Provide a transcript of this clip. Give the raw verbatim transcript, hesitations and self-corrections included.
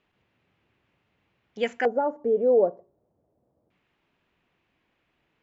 Я сказал, вперед!